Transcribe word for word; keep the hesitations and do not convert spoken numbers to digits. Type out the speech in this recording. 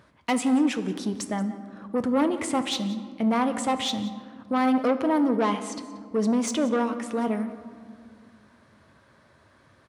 as he usually keeps them, with one exception, and that exception, lying open on the rest, was Mister Rourke's letter.